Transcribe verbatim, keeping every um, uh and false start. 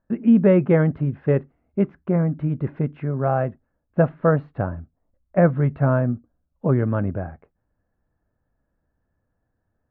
The eBay Guaranteed Fit, it's guaranteed to fit your ride the first time, every time, or your money back.